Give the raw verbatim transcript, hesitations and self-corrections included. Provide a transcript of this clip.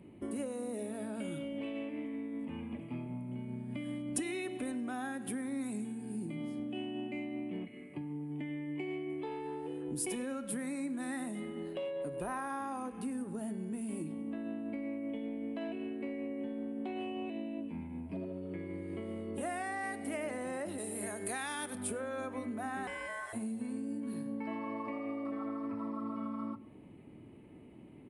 Yeah. Deep in my dreams, I'm still dreaming about you and me. Yeah, yeah, I got a troubled mind.